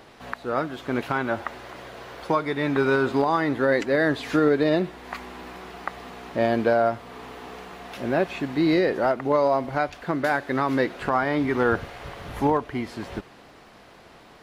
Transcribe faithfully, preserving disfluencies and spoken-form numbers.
So I'm just going to kind of plug it into those lines right there and screw it in, and uh, and that should be it. I, well, I'll have to come back and I'll make triangular floor pieces to